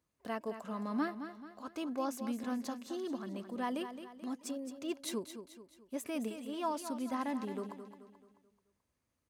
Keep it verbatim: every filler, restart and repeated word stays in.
यात्राको क्रममा कतै बस बिग्रन्छ कि भन्ने कुराले म चिन्तित छु। यसले धेरै असुविधा र ढिलो